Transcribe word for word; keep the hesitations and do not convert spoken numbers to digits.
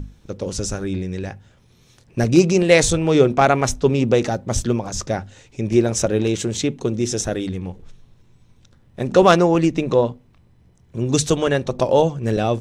Totoo sa sarili nila. Nagiging lesson mo yon para mas tumibay ka at mas lumakas ka. Hindi lang sa relationship, kundi sa sarili mo. And kung ano, ulitin ko, kung gusto mo ng totoo na love,